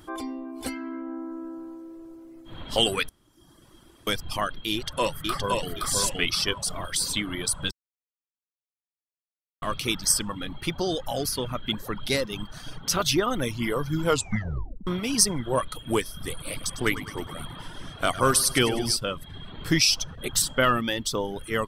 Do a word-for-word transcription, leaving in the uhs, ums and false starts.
Hello, it with part eight of Kerbal Spaceships are serious business. Arkady Zimmerman. People also have been forgetting Tatiana here, who has amazing work with the X-Plane program. Uh, her skills have pushed experimental air